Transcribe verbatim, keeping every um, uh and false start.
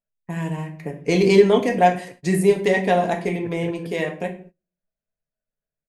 Caraca. Ele, ele não quebrava. Diziam, tem aquela, aquele meme que é pra,